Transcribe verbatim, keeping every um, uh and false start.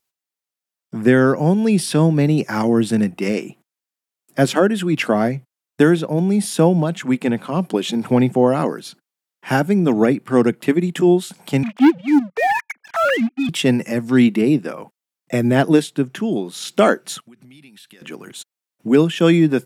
There are only so many hours in a day. As hard as we try, there is only so much we can accomplish in twenty-four hours. Having the right productivity tools can give you each and every day, though. And that list of tools starts with meeting schedulers. We'll show you the